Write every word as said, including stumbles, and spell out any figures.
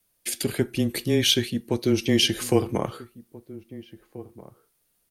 w trochę piękniejszych i potężniejszych formach